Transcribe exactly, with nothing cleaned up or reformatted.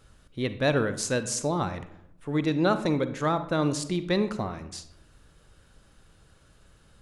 He had better have said slide, for we did nothing but drop down the steep inclines.